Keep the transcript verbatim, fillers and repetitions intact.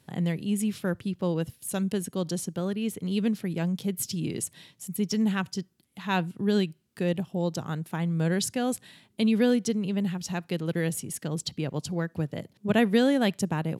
and they're easy for people with some physical disabilities and even for young kids to use, since they didn't have to have really good hold on fine motor skills, and you really didn't even have to have good literacy skills to be able to work with it. What I really liked about it